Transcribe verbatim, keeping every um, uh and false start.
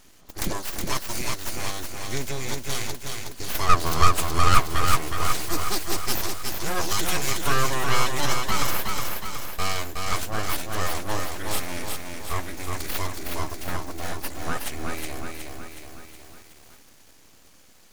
You do, you do, you do.